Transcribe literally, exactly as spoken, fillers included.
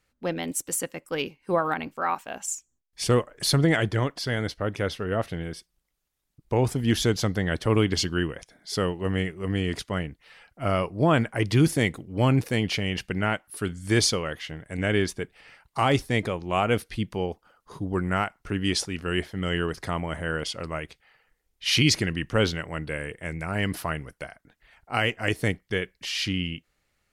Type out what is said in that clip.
women specifically who are running for office. So something I don't say on this podcast very often is both of you said something I totally disagree with. So let me let me explain. Uh, one, I do think one thing changed, but not for this election, and that is that I think a lot of people who were not previously very familiar with Kamala Harris are like, she's going to be president one day, and I am fine with that. I, I think that she